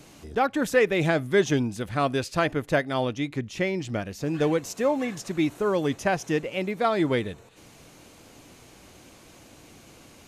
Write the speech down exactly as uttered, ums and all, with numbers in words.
Doctors say they have visions of how this type of technology could change medicine, though it still needs to be thoroughly tested and evaluated.